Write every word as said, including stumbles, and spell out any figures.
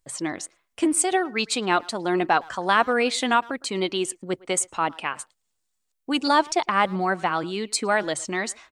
Listeners, consider reaching out to learn about collaboration opportunities with this podcast. We'd love to add more value to our listeners